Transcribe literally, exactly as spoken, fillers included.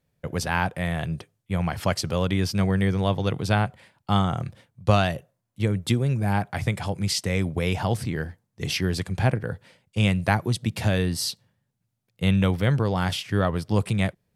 it was at, and you know, my flexibility is nowhere near the level that it was at. Um, but you know, doing that, I think helped me stay way healthier this year as a competitor. And that was because in November last year, I was looking at